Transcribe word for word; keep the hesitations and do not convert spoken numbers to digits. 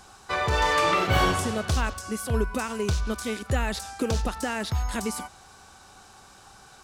C'est notre rap, laissons-le parler. Notre héritage que l'on partage, gravé sur